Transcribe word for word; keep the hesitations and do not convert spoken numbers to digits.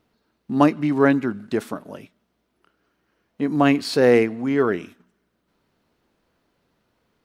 might be rendered differently. It might say weary,